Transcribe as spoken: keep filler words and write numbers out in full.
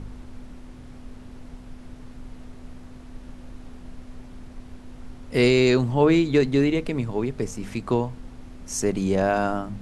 Eh, un hobby, yo, yo diría que mi hobby específico sería